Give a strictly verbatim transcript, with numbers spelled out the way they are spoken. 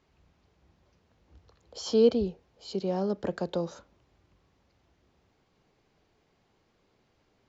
серии сериала про котов